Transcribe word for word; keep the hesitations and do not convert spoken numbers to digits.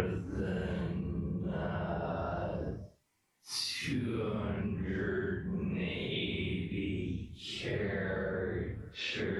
than uh, two hundred eighty characters.